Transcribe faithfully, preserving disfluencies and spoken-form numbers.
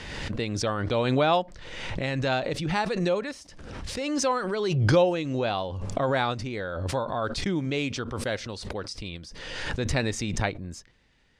Things aren't going well. And uh, if you haven't noticed, things aren't really going well around here for our two major professional sports teams, the Tennessee Titans